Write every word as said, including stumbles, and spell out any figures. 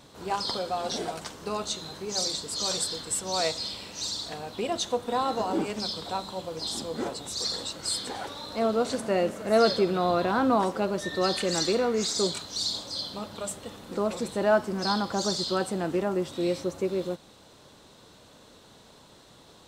Jako je važno doći na biralište, iskoristiti svoje biračko pravo, ali jednako tako obaviti svoju građansku dužnost. Evo, došli ste relativno rano. Kakva je situacija na biralištu? Prostite? Došli ste relativno rano. Kakva je situacija na biralištu? Jesu stigli glasati?